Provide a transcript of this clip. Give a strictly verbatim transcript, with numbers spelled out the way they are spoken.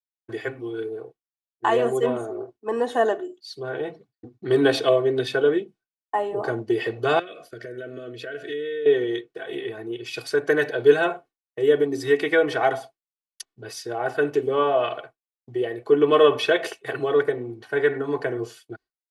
بيحبوا اللي هي أيوه منى سمسم، منة شلبي. اسمها إيه؟ منة ش آه، منة شلبي، أيوه. وكان بيحبها، فكان لمّا مش عارف إيه ت يعني الشخصية التانية تقابلها، هي بالنسب هي كده، كده مش عارفة، بس عارفة أنتِ اللي هو ب يعني كل مرّة بشكل، يعني مرّة كان فاكر إن هُم كانوا في